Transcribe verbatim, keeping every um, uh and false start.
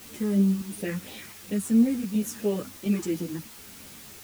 So there's some really beautiful images in the